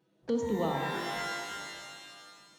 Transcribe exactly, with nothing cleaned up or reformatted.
Terus dua.